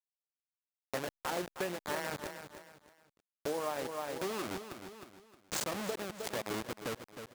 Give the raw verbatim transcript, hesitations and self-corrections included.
And I've been asked, or I heard somebody say that